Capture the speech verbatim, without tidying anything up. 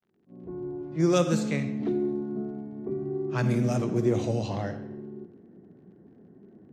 You love this game? I mean, love it with your whole heart.